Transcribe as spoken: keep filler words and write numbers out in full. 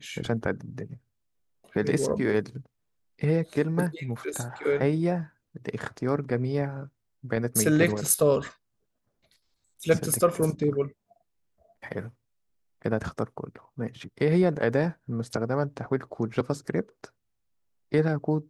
ماشي. عشان تعدي الدنيا في ال حلو ربنا. إس كيو إل. ايه هي كلمة اديك في اس كيو ال. مفتاحية لاختيار جميع بيانات من select الجدول؟ star select star select from star. table. حلو. كده هتختار كله. ماشي. ايه هي الأداة المستخدمة لتحويل كود جافا سكريبت إلى كود